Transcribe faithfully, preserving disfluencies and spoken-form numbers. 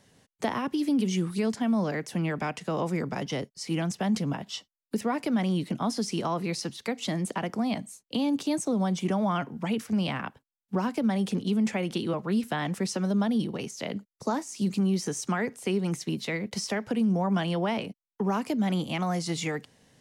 The app even gives you real-time alerts when you're about to go over your budget, so you don't spend too much. With Rocket Money, you can also see all of your subscriptions at a glance and cancel the ones you don't want right from the app. Rocket Money can even try to get you a refund for some of the money you wasted. Plus, you can use the Smart Savings feature to start putting more money away. Rocket Money analyzes your